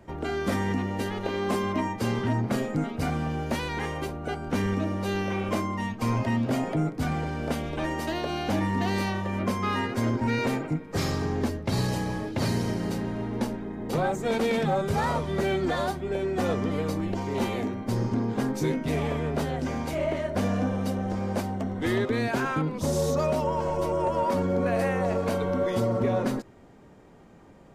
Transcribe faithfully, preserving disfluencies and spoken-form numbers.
Wasn't it a lovely, lovely, lovely weekend together, together? Baby, I'm so